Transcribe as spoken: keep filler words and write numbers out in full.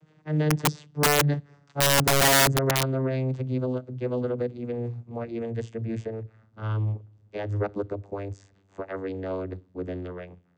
and then to spread uh, the lines around the ring to give a, give a little bit even more even distribution, um, adds replica points for every node within the ring.